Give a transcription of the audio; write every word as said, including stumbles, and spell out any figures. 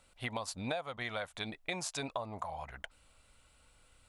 He must never be left an instant unguarded.